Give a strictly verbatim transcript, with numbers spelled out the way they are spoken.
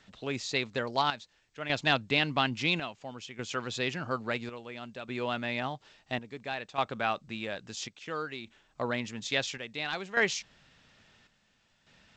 Police saved their lives. Joining us now, Dan Bongino, former Secret Service agent, heard regularly on W M A L, and a good guy to talk about the uh, the security arrangements yesterday. Dan, I was very